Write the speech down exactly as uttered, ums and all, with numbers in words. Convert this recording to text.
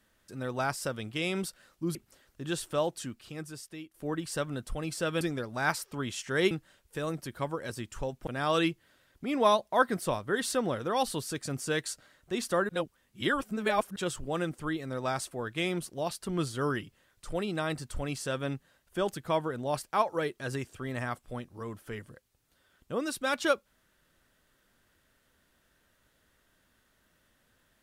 in their last seven games. Losing, they just fell to Kansas State forty-seven to twenty-seven, losing their last three straight, failing to cover as a twelve-point penalty. Meanwhile, Arkansas, very similar. They're also six and six. They started a year within the Valley, just one and three in their last four games. Lost to Missouri, twenty-nine to twenty-seven. Failed to cover and lost outright as a three and a half point road favorite. Now in this matchup,